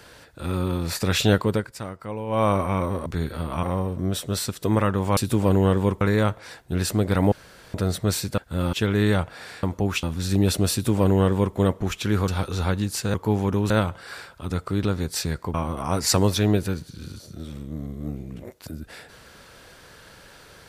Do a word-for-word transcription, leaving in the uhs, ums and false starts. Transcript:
strašně jako tak cákalo a, a, a my jsme se v tom radovali, si tu vanu nadvorkali a měli jsme gramofon, ten jsme si tam čeli a tam pouštěli. V zimě jsme si tu vanu na dvorku napouštěli ho z hadice takovou vodou a, a takovýhle věci. Jako, a, a samozřejmě te, te,